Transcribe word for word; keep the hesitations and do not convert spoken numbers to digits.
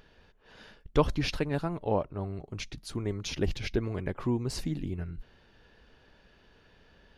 Doch die strenge Rangordnung und die zunehmend schlechte Stimmung in der Crew missfiel ihnen.